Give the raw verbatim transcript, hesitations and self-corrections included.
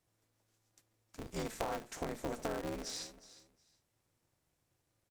E five twenty-four thirties.